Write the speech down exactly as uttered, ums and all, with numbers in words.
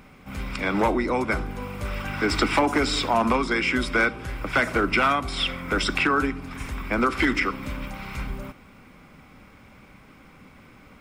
And what we owe them is to focus on those issues that affect their jobs, their security, and their future.